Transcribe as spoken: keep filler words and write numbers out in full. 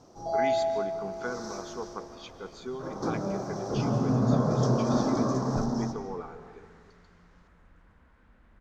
Rispoli conferma la sua partecipazione anche per le cinque edizioni successive del tappeto volante.